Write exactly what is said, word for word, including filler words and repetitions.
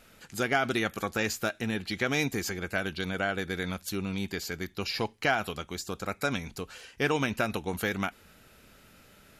Zagabria protesta energicamente, il segretario generale delle Nazioni Unite si è detto scioccato da questo trattamento e Roma intanto conferma